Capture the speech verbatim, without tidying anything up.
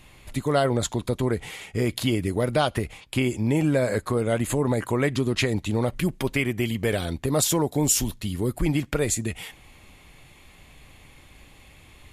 particolare un ascoltatore eh, chiede: guardate che nella riforma il collegio docenti non ha più potere deliberante ma solo consultivo, e quindi il preside